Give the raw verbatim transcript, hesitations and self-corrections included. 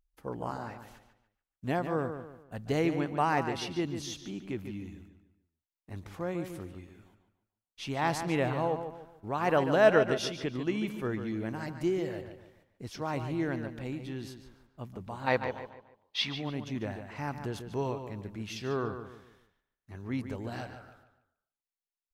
of her life. Never a day went by that she didn't speak of you and pray for you. She asked me to help write a letter that she could leave for you, and I did. It's right here in the pages of the Bible. She wanted you to have this book and to be sure and read the letter.